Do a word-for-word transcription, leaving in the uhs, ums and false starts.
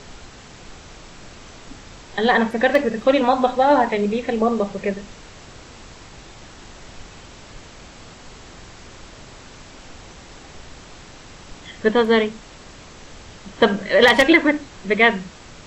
لا انا افتكرتك بتدخلي المطبخ بقى وهتعمليه في المطبخ وكده. بتهزري؟ طب لا شكلك بت- بجد.